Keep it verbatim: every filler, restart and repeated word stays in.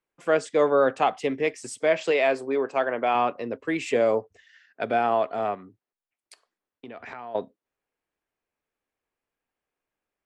for us to go over our top ten picks, especially as we were talking about in the pre-show about, um, you know, how